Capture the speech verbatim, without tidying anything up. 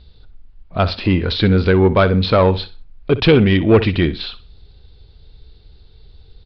asked he as soon as they were by themselves. "Tell me what it is."